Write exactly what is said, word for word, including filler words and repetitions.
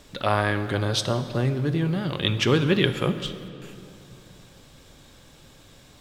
I'm gonna start playing the video now. Enjoy the video, folks.